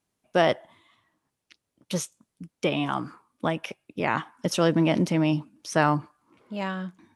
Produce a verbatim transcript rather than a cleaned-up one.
but just damn, like, yeah, it's really been getting to me. So, Yeah.